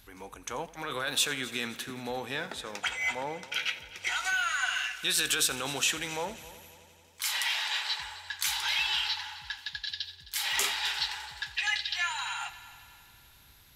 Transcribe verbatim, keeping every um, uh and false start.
remote control. I'm gonna go ahead and show you game two mode here. So mode. This is just a normal shooting mode.